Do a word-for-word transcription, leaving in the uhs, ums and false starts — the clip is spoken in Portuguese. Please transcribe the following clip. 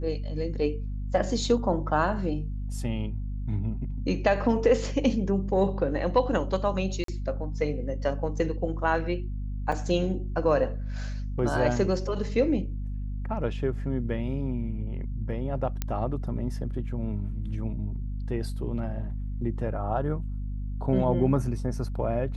eu lembrei. Você assistiu Conclave? Sim. Uhum. E tá acontecendo um pouco, né? Um pouco não, totalmente isso tá acontecendo, né? Tá acontecendo Conclave assim agora. Pois Mas é. Você gostou do filme? Cara, achei o filme bem, bem adaptado também, sempre de um, de um texto, né, literário, com uhum. algumas licenças poéticas.